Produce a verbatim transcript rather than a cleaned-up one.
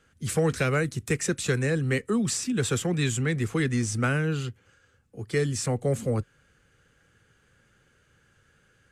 Ils font un travail qui est exceptionnel, mais eux aussi, là, ce sont des humains. Des fois, il y a des images auxquelles ils sont confrontés.